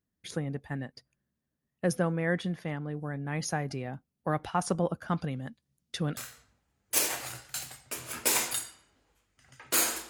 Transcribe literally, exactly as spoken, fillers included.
fiercely independent, as though marriage and family were a nice idea or a possible accompaniment to an